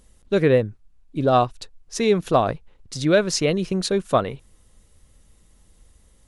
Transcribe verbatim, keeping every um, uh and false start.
Look at him. He laughed. See him fly. Did you ever see anything so funny?